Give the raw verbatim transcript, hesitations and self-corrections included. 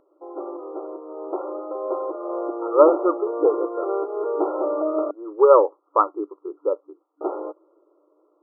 Learn to appreciate yourself. You will find people to accept you.